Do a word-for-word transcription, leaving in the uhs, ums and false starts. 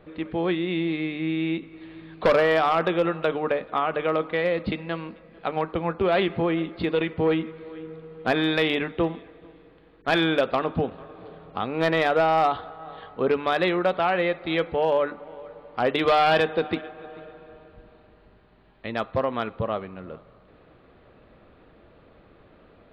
എത്തിപ്പോയി. കുറെ ആടുകളുണ്ട് കൂടെ, ആടുകളൊക്കെ ചിഹ്നം അങ്ങോട്ടും ഇങ്ങോട്ടും ആയിപ്പോയി, ചിതറിപ്പോയി. നല്ല ഇരുട്ടും നല്ല തണുപ്പും. അങ്ങനെ അതാ ഒരു മലയുടെ താഴെ എത്തിയപ്പോൾ അടിവാരത്തെത്തി. അതിനപ്പുറം അൽപ്പുറ പിന്നുള്ളത്.